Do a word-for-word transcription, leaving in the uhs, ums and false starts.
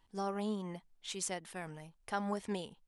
"Laureen," she said firmly, "come with me."